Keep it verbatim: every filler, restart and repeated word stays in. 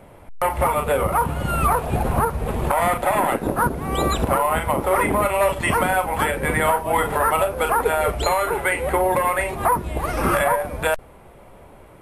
I'm trying to do it. Oh, time. Time. I thought he might have lost his marbles out to the old boy for a minute, but uh, time's been called on him. And, uh,